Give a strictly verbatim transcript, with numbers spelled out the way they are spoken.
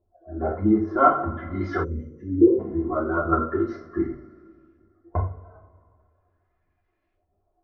La pieza utiliza un estilo de balada triste.